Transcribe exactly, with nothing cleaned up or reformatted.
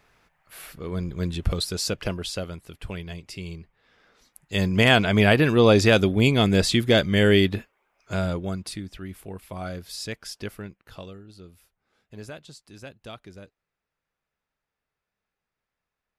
when when did you post this? September seventh of twenty nineteen. And man, I mean, I didn't realize, yeah, the wing on this, you've got married uh, one, two, three, four, five, six different colors of, and is that just, is that duck? Is that